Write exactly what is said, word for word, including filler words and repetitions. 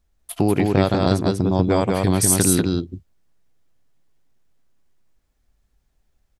أسطوري فعلا، أثبت إن هو بيعرف يمثل.